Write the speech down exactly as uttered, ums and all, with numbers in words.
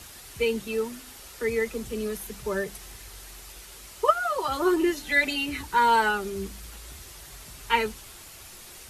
Thank you for your continuous support Woo! along this journey. Um, I've